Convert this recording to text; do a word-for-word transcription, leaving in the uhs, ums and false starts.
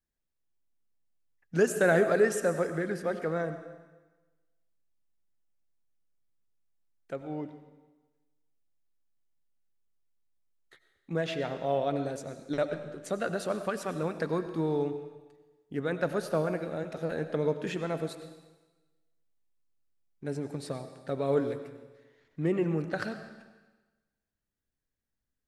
لسه انا هيبقى لسه باقي له سؤال كمان. طب قول. ماشي يا عم، اه انا اللي هسأل. لا تصدق ده سؤال فيصل، لو انت جاوبته يبقى انت فزت، او انا انت انت ما جاوبتوش يبقى انا فزت. لازم يكون صعب. طب اقول لك، مين المنتخب